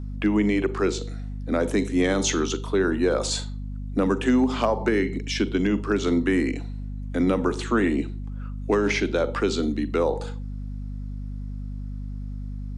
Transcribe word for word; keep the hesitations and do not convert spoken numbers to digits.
Do we need a prison? And I think the answer is a clear yes. Number two, how big should the new prison be? And number three, where should that prison be built?